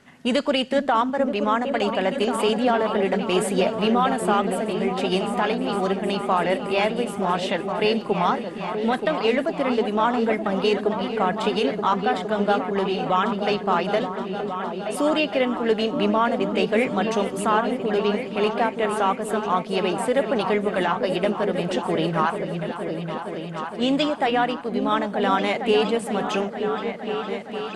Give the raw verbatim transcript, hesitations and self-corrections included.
இதுகுறித்து தாம்பரம் விமானப்படை தளத்தில் செய்தியாளர்களிடம் பேசிய விமான சாகச நிகழ்ச்சியின் தலைமை ஒருங்கிணைப்பாளர் ஏர்வைஸ் மார்ஷல் பிரேம்குமார், மொத்தம் எழுபத்தி இரண்டு விமானங்கள் பங்கேற்கும் இக்காட்சியில் ஆகாஷ் கங்கா குழுவின் வான்குடை பாய்தல், சூரிய கிரண் குழுவின் விமான வித்தைகள் மற்றும் சாரல் குழுவின் ஹெலிகாப்டர் சாகசம் ஆகியவை சிறப்பு நிகழ்வுகளாக இடம்பெறும் என்று கூறினார். இந்திய தயாரிப்பு விமானங்களான தேஜஸ் மற்றும்